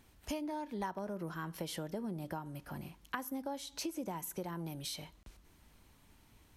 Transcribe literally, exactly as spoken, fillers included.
پندار لبا رو رو هم فشرده و نگام میکنه. از نگاش چیزی دستگیرم نمیشه.